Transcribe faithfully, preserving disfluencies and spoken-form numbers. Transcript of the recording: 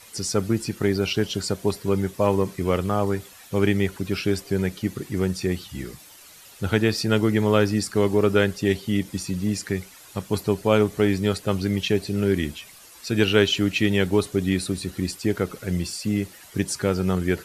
Со событий, произошедших с апостолами Павлом и Варнавой во время их путешествия на Кипр и в Антиохию. Находясь в синагоге малоазийского города Антиохии Писидийской, апостол Павел произнес там замечательную речь, содержащую учение о Господе Иисусе Христе как о Мессии, предсказанном в Ветхом